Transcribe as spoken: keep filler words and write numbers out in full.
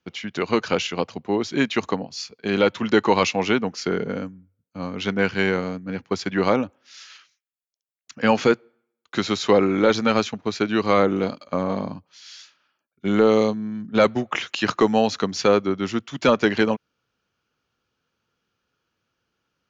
Tu te recrashes sur Atropos et tu recommences et là, tout le décor a changé donc c'est, hem, heu, généré, heu, de manière procédurale et en fait, que ce soit la génération procédurale, heu, le, mmh, la boucle qui recommence comme ça de de jeu, tout est intégré dans